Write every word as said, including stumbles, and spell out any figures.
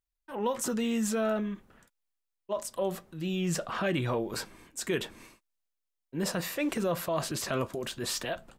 lots of these, um, lots of these hidey holes. It's good. And this, I think, is our fastest teleport to this step.